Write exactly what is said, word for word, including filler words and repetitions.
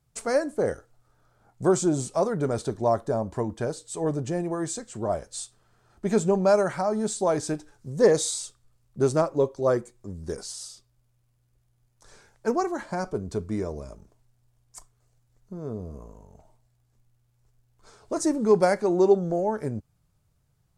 fanfare versus other domestic lockdown protests or the January sixth riots. Because no matter how you slice it, this does not look like this. And whatever happened to B L M? Oh. Let's even go back a little more in